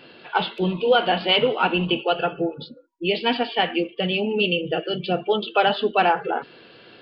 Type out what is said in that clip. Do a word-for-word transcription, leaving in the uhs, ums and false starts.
Es puntua de zero a vint-i-quatre punts i és necessari obtenir un mínim de dotze punts per a superar-la.